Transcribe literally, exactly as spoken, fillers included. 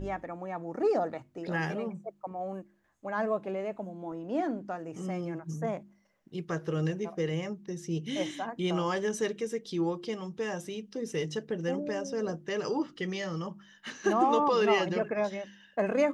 pero muy aburrido el vestido. Claro. Tiene que ser como un, un algo que le dé como un movimiento al diseño, uh-huh. no sé. Y patrones diferentes, y, y no vaya a ser que se equivoque en un pedacito y se eche a perder un pedazo de la tela. Uf, qué miedo, ¿no? No, no podría no, yo. Yo creo que el riesgo